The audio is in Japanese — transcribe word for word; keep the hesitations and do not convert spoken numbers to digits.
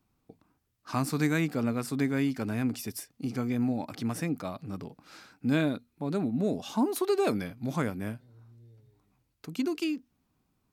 半袖がいいか長袖がいいか悩む季節、いい加減もう飽きませんかなどね。まあでももう半袖だよね、もはやね。時々